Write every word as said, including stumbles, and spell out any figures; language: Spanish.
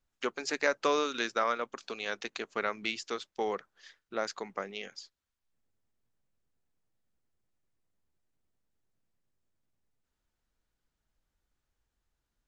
Yo pensé que a todos les daban la oportunidad de que fueran vistos por las compañías.